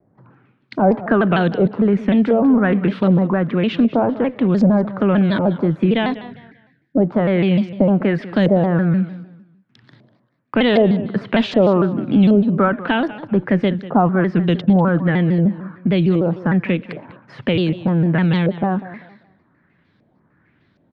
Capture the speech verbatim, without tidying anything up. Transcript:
article about Italy syndrome right before my graduation project. It was an article on Al Jazeera, which I think is quite a, quite a special news broadcast because it covers a bit more than the Eurocentric space in America.